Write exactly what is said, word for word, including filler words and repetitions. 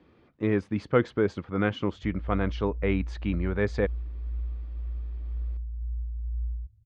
is the spokesperson for the National Student Financial Aid Scheme. You were there, Seth.